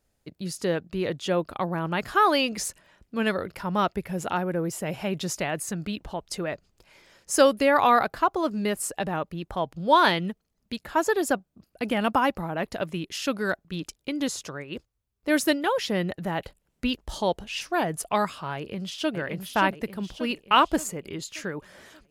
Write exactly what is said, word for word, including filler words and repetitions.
it used to be a joke around my colleagues whenever it would come up, because I would always say, hey, just add some beet pulp to it. So there are a couple of myths about beet pulp. One, because it is, a again, a byproduct of the sugar beet industry, there's the notion that beet pulp shreds are high in sugar. In, in fact, sugar, the complete sugar, opposite sugar, is true.